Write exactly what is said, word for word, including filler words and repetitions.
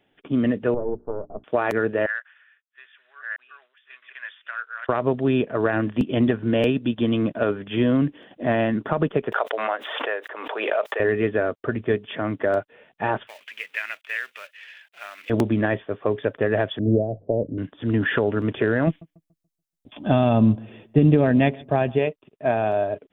fifteen minute delay for a flagger there. This work is going to start probably around the end of May, beginning of June, and probably take a couple months to complete up there. It is a pretty good chunk of asphalt to get done up there, but um, it will be nice for the folks up there to have some new asphalt and some new shoulder material. Um, then to our next project, uh,